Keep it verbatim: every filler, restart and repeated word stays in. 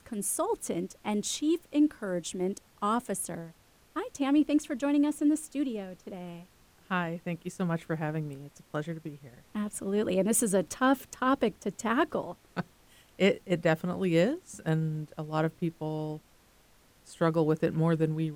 Consultant and Chief Encouragement Officer. Hi, Tammy. Thanks for joining us in the studio today. Hi. Thank you so much for having me. It's a pleasure to be here. Absolutely. And this is a tough topic to tackle. it, it definitely is. And a lot of people struggle with it more than we